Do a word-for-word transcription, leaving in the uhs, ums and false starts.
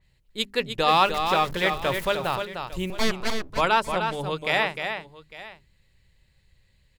इक dark chocolate truffle दा थिंदर बड़ा सम्मोहक ऐ।